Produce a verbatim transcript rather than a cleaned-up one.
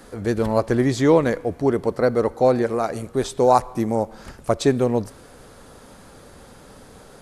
vedono la televisione, oppure potrebbero coglierla in questo attimo facendo uno